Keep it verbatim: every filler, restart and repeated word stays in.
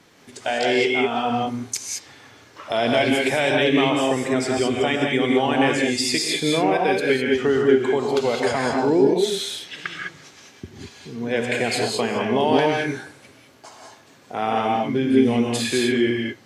A, um, a notification email from Councillor John Thain to be online as Year six tonight. That's been approved according to our current rules. We have Councillor Thain online. Um, moving on to